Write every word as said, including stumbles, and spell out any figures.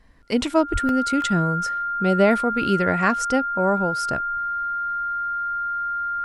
The interval between the two tones may therefore be either a half step or a whole step.